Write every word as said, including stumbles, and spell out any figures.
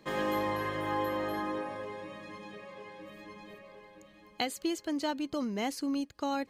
S B S Punjabi ਤੋਂ ਮੈਂ ਸੁਮੀਤ ਕੌਰ